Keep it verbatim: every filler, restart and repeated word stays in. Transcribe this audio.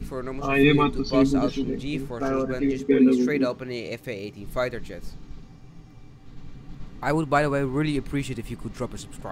For normal civilian to pass out from G-forces when just putting straight up in a F A eighteen fighter jet. I would, by the way, really appreciate if you could drop a subscribe.